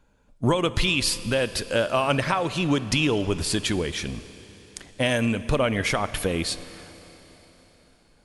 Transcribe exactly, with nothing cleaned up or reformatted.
wrote a piece that uh, on how he would deal with the situation, and put on your shocked face,